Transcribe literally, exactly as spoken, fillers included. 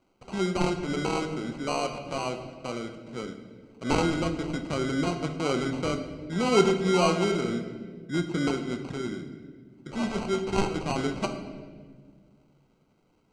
Coming down from the mountains, large stars followed suit. A man was opposite told him not to turn and said, Lord, if you are willing, you can make the two. The Jesus was crucified and touched